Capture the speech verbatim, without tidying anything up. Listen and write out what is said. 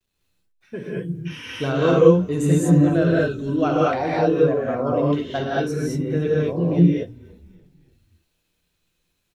Claro, enseñándole al fútbol a la calle, al gobernador, en qué está el presidente de Colombia.